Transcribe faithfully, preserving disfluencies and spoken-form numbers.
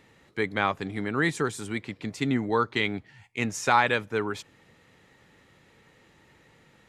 Big Mouth and Human Resources, we could continue working inside of the